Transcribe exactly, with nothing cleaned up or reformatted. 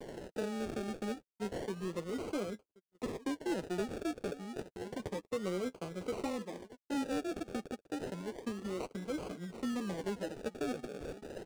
This should be the report, speaking of loosening curtains to protect the lower part of the fabric in order to keep the person retained condition in the matter of the food.